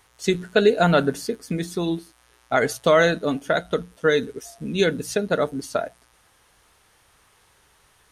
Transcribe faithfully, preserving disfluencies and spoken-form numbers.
Typically another six missiles are stored on tractor trailers near the center of the site.